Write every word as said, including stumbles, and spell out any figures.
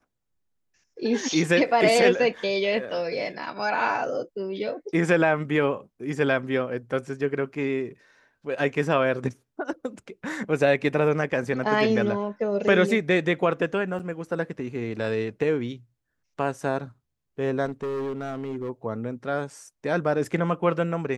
Y, y se, parece y se, que yo estoy enamorado tuyo. Y se la envió, y se la envió. Entonces yo creo que pues, hay que saber de, o sea, de qué trata una canción antes Ay, de enviarla. No, qué horrible. Pero sí, de, de Cuarteto de Nos me gusta la que te dije, la de Te vi pasar delante de un amigo cuando entraste al bar. Es que no me acuerdo el nombre.